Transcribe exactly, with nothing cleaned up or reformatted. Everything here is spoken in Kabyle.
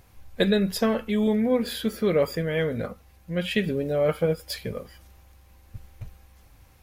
Ala netta iwumi ur ssutureɣ timεiwna, mačči d win ayɣef ara tettekleḍ.